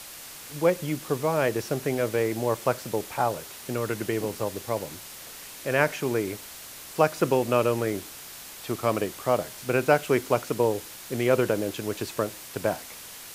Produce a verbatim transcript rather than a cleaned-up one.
what you provide is something of a more flexible palette in order to be able to solve the problem. And actually, flexible not only to accommodate products, but it's actually flexible in the other dimension, which is front to back.